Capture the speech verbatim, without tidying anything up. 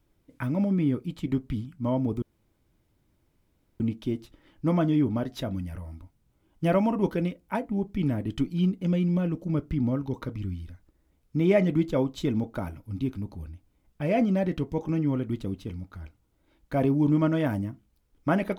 Ang'o momiyo ichido pi ma wamodho? Nikech nomanyo yo mar chamo Nyarombo. Nyarombo nodwoke ni, aduwo pi nade to in ema in malo kuma pi molgo kabiro ira. Ne yanye dweche auchiel mokalo, Ondiek nokone. Ayanyi nade to pok nonyuola dweche auchiel mokalo. Kare wuonu ema noyanya? Mane kaka